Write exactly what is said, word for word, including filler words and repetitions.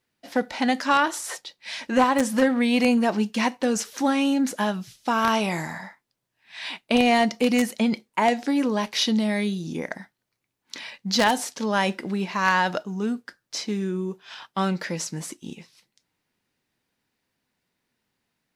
For Pentecost, that is the reading that we get those flames of fire. And it is in every lectionary year. Just like we have Luke two on Christmas Eve.